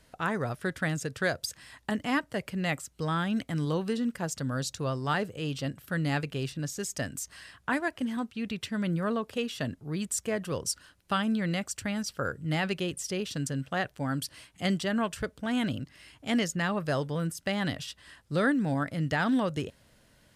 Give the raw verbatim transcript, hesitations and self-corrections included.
Aira for Transit Trips, an app that connects blind and low-vision customers to a live agent for navigation assistance. Aira can help you determine your location, read schedules, find your next transfer, navigate stations and platforms, and general trip planning, and is now available in Spanish. Learn more and download the